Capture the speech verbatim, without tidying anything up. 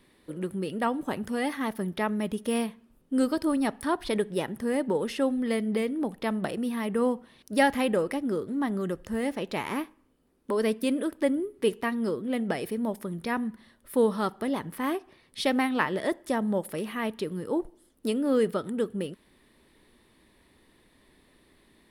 được miễn đóng khoản thuế hai phần trăm Medicare. Người có thu nhập thấp sẽ được giảm thuế bổ sung lên đến một trăm bảy mươi hai đô do thay đổi các ngưỡng mà người nộp thuế phải trả. Bộ Tài chính ước tính việc tăng ngưỡng lên bảy phẩy một phần trăm phù hợp với lạm phát sẽ mang lại lợi ích cho một phẩy hai triệu người Úc, những người vẫn được miễn